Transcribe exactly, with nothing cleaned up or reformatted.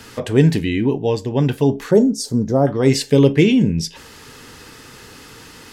To interview was the wonderful Prince from Drag Race Philippines.